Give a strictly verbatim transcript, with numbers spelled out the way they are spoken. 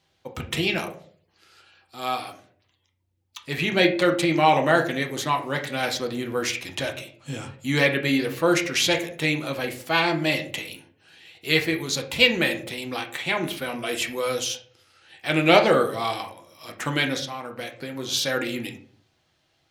or Patino. Uh, if you made third-team All-American, it was not recognized by the University of Kentucky. Yeah. You had to be either first or second team of a five-man team. If it was a ten-man team, like Helms Foundation was, and another uh, a tremendous honor back then was a Saturday evening